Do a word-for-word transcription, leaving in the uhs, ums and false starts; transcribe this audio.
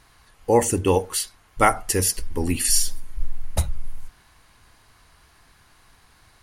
Orthodox Baptist beliefs.